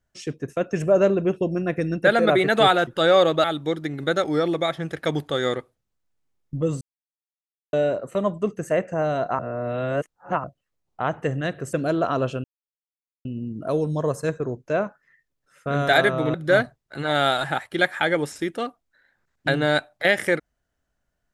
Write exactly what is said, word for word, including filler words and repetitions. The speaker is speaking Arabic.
بتتفتش بقى، ده اللي بيطلب منك ان انت ده لما بتقلع في بينادوا على الكرسي. الطياره بقى، على البوردنج بدأ ويلا بقى عشان تركبوا الطياره. بالظبط. فانا فضلت ساعتها آه، ساعة. قعدت هناك السيم قال لا، علشان اول مره اسافر وبتاع. ف انت عارف بمناسبة ده، انا هحكي لك حاجه بسيطه. مم. انا اخر